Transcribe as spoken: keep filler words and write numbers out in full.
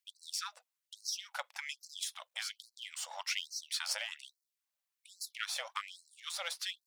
Сад просил, как Тамекисту изобъединил сухудшиеся зрение. И спросил о ее возрасте